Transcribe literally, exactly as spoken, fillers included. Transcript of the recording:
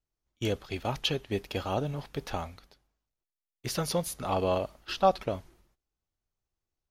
Ihr Privatjet wird gerade noch betankt. Ist ansonsten aber startklar.